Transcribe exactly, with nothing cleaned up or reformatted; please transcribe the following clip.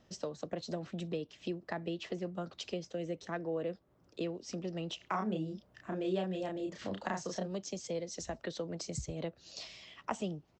Estou só para te dar um feedback, Fio. Acabei de fazer o banco de questões aqui agora. Eu simplesmente amei, amei, amei, amei do fundo do coração, sendo muito sincera. Você sabe que eu sou muito sincera. Assim,